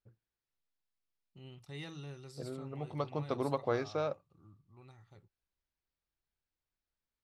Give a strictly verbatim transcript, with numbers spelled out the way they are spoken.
مم. هي اللي لذيذ فيها اللي المية، ممكن ما تكون المية تجربة بصراحة كويسة. لونها حلو.